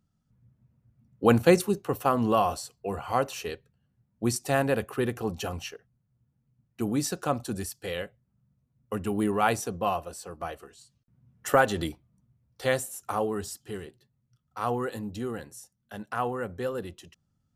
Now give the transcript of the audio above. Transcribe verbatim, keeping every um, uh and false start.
When faced with profound loss or hardship, we stand at a critical juncture. Do we succumb to despair, or do we rise above as survivors? Tragedy tests our spirit, our endurance, and our ability to